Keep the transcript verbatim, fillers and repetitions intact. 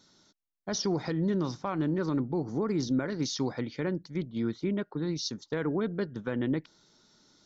Asewḥel-nni n uḍfar-nniḍen n ugbur yezmer ad isewḥel kra n tvidyutin akked isebtar web ad d-banen akken.